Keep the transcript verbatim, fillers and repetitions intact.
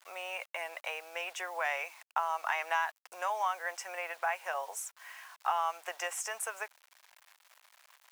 me in a major way. Um, I am not no longer intimidated by hills. Um, the distance of the